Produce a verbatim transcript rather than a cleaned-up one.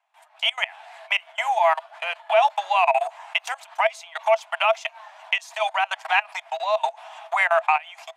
D-RAM. I mean, you are uh, well below, in terms of pricing, your cost of production is still rather dramatically below where uh, you can